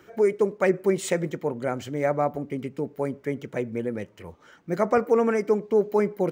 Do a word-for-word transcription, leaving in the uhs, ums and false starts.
Po itong five point seven four grams, may haba pong twenty-two point two five millimetro. May kapal po naman itong two point four